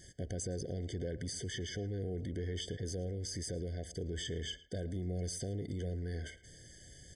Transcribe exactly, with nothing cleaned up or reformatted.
و پس از آن که در بیست و ششم اردیبهشت هزار و سیصد و هفتاد و شش در بیمارستان ایرانمهر